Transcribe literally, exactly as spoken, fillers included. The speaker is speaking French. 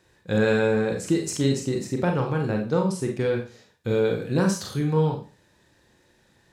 Euh, ce qui est, ce qui est, ce qui est, ce qui est pas normal là-dedans, c'est que euh, l'instrument